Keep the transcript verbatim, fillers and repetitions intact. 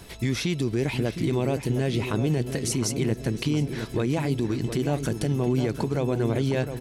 يشيد برحلة الإمارات الناجحة من التأسيس إلى التمكين، ويعد بانطلاقة تنموية كبرى ونوعية